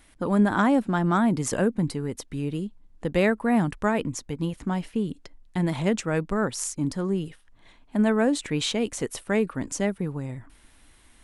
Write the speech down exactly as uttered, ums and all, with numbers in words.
But when the eye of my mind is open to its beauty, the bare ground brightens beneath my feet, and the hedgerow bursts into leaf, and the rose tree shakes its fragrance everywhere.